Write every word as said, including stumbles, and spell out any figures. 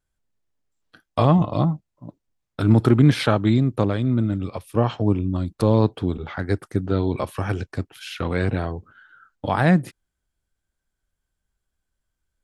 اه اه المطربين الشعبيين طالعين من الافراح والنايتات والحاجات كده، والافراح اللي كانت في الشوارع و... وعادي.